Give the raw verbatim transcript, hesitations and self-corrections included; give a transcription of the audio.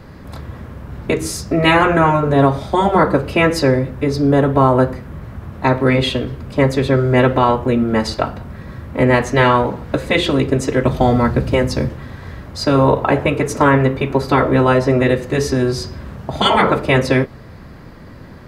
It's now known that a hallmark of cancer is metabolic aberration. Cancers are metabolically messed up, and that's now officially considered a hallmark of cancer. So I think it's time that people start realizing that if this is a hallmark of cancer,